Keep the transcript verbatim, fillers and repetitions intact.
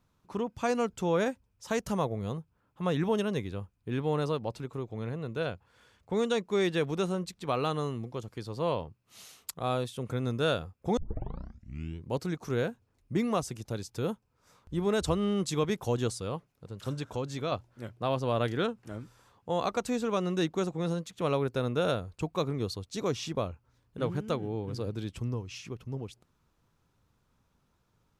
그룹 파이널 투어의 사이타마 공연, 아마 일본이라는 얘기죠. 일본에서 머틀리 크루 공연을 했는데 공연장 입구에 이제 무대 사진 찍지 말라는 문구가 적혀 있어서 아 좀 그랬는데 공연 머틀리 크루의 믹 마스 기타리스트, 이분의 전 직업이 거지였어요. 하여튼 전직 거지가 네. 나와서 말하기를 네. 어 아까 트윗을 봤는데 입구에서 공연 사진 찍지 말라고 그랬다는데 조카 그런 게 없어. 찍어 씨발 이라고 음, 했다고. 그래서 애들이 존나 씨발 존나 멋있다.